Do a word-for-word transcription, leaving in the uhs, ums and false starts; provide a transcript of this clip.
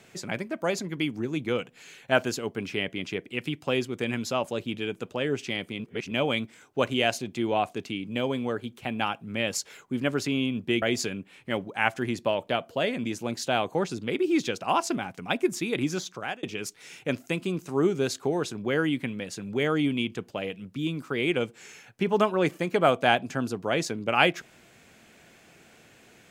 And I think that Bryson could be really good at this Open Championship if he plays within himself like he did at the Players Championship, knowing what he has to do off the tee, knowing where he cannot miss. We've never seen Big Bryson, you know, after he's bulked up, play in these link-style courses. Maybe he's just awesome at them. I could see it. He's a strategist and thinking through this course and where you can miss and where you need to play it and being creative. People don't really think about that in terms of Bryson, but I